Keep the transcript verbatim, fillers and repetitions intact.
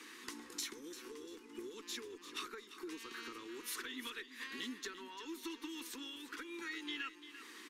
情報、膨張、破壊工作からお使いまで忍者のアウト闘争をお考えになった。